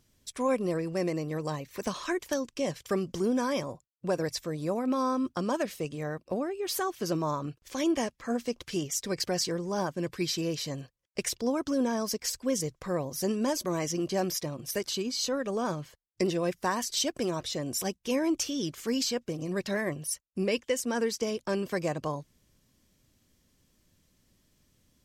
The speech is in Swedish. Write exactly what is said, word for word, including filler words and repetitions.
Extraordinary women in your life with a heartfelt gift from Blue Nile. Whether it's for your mom, a mother figure, or yourself as a mom, find that perfect piece to express your love and appreciation. Explore Blue Nile's exquisite pearls and mesmerizing gemstones that she's sure to love. Enjoy fast shipping options like guaranteed free shipping and returns. Make this Mother's Day unforgettable.